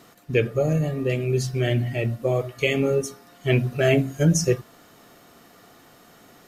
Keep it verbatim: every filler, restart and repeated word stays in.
The boy and the Englishman had bought camels and climbed unsaid.